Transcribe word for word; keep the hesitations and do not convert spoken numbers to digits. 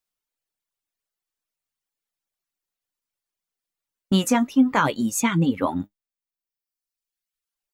你将听到以下内容。